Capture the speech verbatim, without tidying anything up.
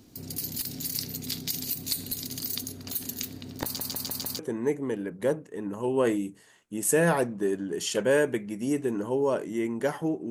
النجم اللي بجد ان هو يساعد الشباب الجديد ان هو ينجحوا